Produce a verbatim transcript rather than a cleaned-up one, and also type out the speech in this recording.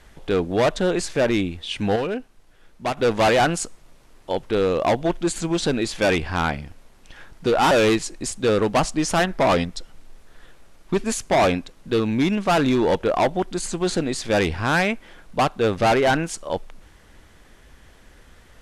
The water is very small, but the variance of the output distribution is very high. The other is, is the robust design point. With this point, the mean value of the output distribution is very high, but the variance of